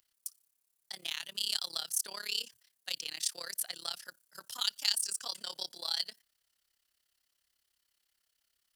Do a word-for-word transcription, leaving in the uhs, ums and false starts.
Anatomy, A Love Story by Dana Schwartz. I love her. Her podcast is called Noble Blood.